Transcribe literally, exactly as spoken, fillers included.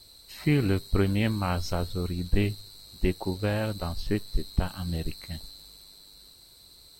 fut le premier massazoridé découvert dans cet État américain.